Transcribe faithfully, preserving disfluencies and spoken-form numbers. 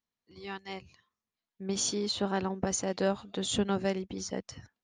Lionel Messi sera l'ambassadeur de ce nouvel épisode.